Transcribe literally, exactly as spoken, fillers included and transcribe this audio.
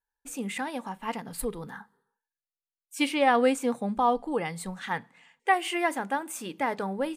微信商业化发展的速度呢？其实呀，微信红包固然凶悍，但是要想当起带动微